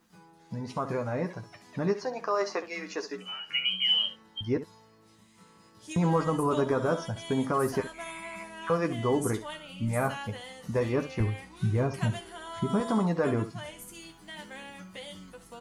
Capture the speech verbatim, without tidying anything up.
Но несмотря на это, на лице Николая Сергеевича светилось. Дед? С ним можно было догадаться, что Николай Сергеевич человек добрый, мягкий, доверчивый, ясный и поэтому недалекий.